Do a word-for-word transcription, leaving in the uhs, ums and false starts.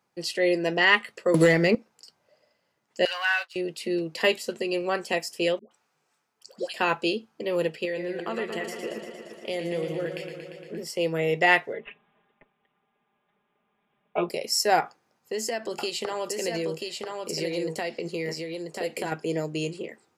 demonstrating the Mac programming that allowed you to type something in one text field, copy, and it would appear in the other text field, and it would work in the same way backward. Okay, so this application, all it's going to do is you're going to type in here, is you're going to type copy, and it'll be in here.